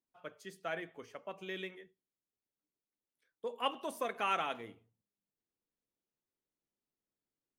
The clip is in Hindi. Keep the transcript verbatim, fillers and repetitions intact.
पच्चीस तारीख को शपथ ले लेंगे। तो अब तो सरकार आ गई,